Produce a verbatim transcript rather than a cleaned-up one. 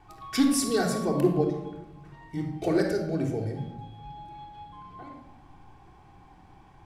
treats me as if I'm nobody. You collected money from him.